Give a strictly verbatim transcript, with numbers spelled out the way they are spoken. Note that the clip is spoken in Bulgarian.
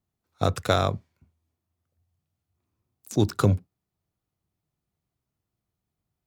а така от към